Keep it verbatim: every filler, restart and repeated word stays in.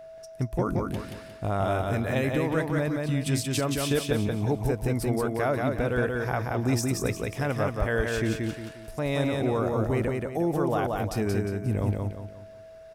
important. Uh, and, and I don't recommend you just jump ship and hope that things will work out. You better have at least like, like kind of a parachute plan or a way to overlap into the, you know,